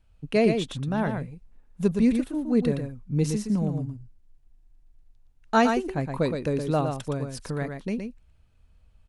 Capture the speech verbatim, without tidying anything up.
engaged to marry the beautiful widow Missus Norman. I think I quote those last words correctly.